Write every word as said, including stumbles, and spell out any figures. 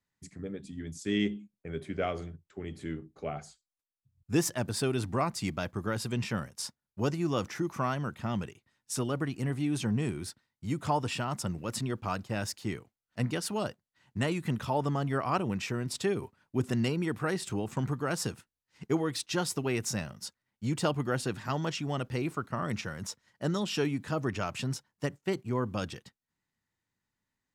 his commitment to U N C in the two thousand twenty-two class. This episode is brought to you by Progressive Insurance. Whether you love true crime or comedy, celebrity interviews or news, you call the shots on what's in your podcast queue. And guess what? Now you can call them on your auto insurance too with the Name Your Price tool from Progressive. It works just the way it sounds. You tell Progressive how much you want to pay for car insurance, and they'll show you coverage options that fit your budget.